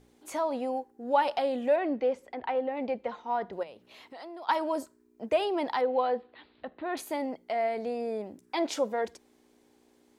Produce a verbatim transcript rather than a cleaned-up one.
tell you why I learned this, and I learned it the hard way. لأنه I was دايما I was a person uh, introvert.